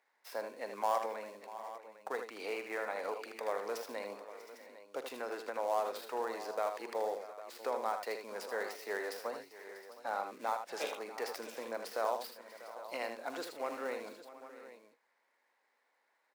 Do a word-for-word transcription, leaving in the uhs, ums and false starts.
and, and modeling great behavior, and I hope people are listening. But, you know, there's been a lot of stories about people still not taking this very seriously, um, not physically distancing themselves. And I'm just wondering,